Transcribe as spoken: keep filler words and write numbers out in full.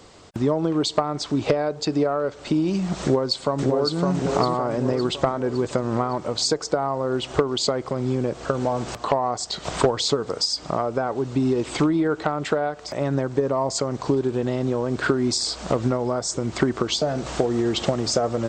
The only response we had to the R F P was from Warden, uh, and they responded with an amount of six dollars per recycling unit per month cost for service. Uh, that would be a three-year contract, and their bid also included an annual increase of no less than three percent for years twenty-seven